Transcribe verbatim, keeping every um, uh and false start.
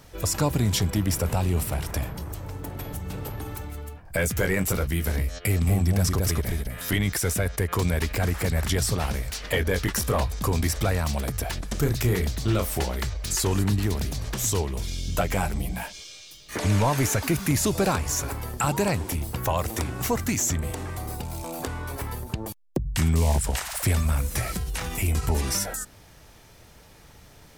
Scopri incentivi statali e offerte. Esperienza da vivere e mondi da scoprire. Phoenix sette con ricarica energia solare ed Epix Pro con display AMOLED. Perché là fuori solo i migliori, solo da Garmin. Nuovi sacchetti Super Ice, aderenti, forti, fortissimi. Nuovo, fiammante, Impulse.